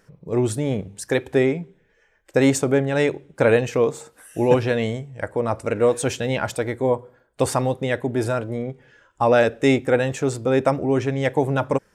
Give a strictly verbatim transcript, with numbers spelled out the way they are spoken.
různý skripty, které v sobě měly credentials uložený jako natvrdo, což není až tak jako to samotný jako bizarní, ale ty credentials byly tam uložený jako v naprosto